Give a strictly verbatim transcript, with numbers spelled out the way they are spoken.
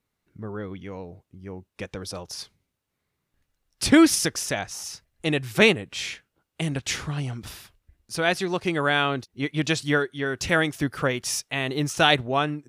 Maru, you'll you'll get the results. Two success, an advantage, and a triumph. So as you're looking around, you're just you're you're tearing through crates, and inside one